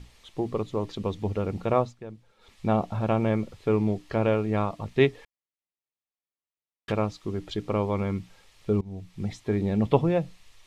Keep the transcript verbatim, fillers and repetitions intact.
spolupracoval třeba s Bohdanem Karáskem na hraném filmu Karel, já a ty, Karáskovi připravovaném filmu Mistryně. No toho je